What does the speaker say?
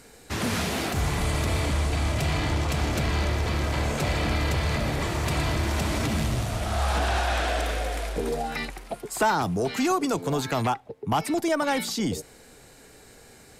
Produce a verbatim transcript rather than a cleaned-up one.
さあ木曜日のこの時間は松本山雅 エフシー